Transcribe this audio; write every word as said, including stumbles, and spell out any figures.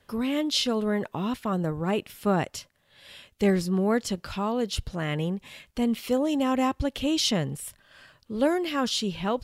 grandchildren off on the right foot. There's more to college planning than filling out applications. Learn how she helps